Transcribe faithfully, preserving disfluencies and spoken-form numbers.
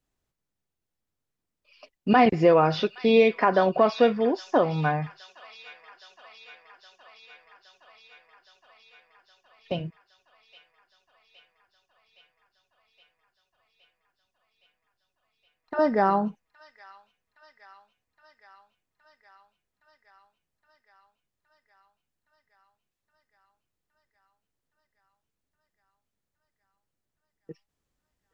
Mas eu acho que cada um com a sua evolução, né? Sim. Que legal.